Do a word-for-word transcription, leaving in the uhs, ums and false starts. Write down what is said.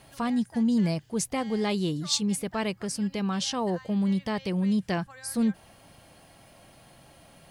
fanii cu mine, cu steagul la ei și mi se pare că suntem așa o comunitate unită. Sunt